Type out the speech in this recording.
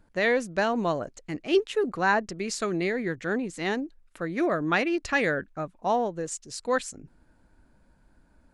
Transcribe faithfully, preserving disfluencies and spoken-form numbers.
There's Belle Mullet, and ain't you glad to be so near your journey's end? For you are mighty tired of all this discoursin'.